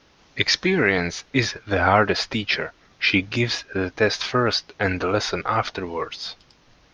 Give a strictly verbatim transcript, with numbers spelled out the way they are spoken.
Experience is the hardest teacher; she gives the test first and the lesson afterwards.